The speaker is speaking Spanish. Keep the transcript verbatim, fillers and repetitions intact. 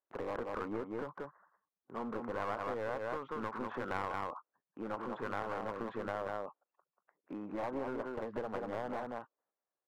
entregar el proyecto, nombre de la base de datos no funcionaba, y no funcionaba, no funcionaba. Y ya a las tres de la mañana